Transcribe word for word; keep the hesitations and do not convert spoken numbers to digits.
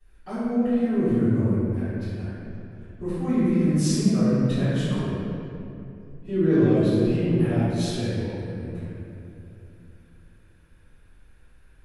I won't hear of your going back tonight, before you've even seen our new tennis court. He realized that he would have to stay all weekend.